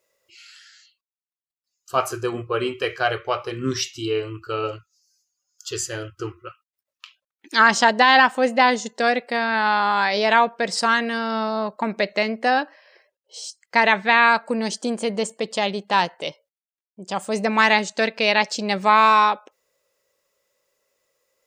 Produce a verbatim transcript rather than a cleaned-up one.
față de un părinte care poate nu știe încă ce se întâmplă. Așadar, a fost de ajutor că era o persoană competentă care avea cunoștințe de specialitate. Deci a fost de mare ajutor că era cineva